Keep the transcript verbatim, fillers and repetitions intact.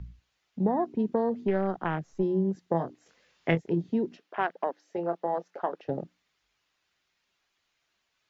More people here are seeing sports as a huge part of Singapore's culture.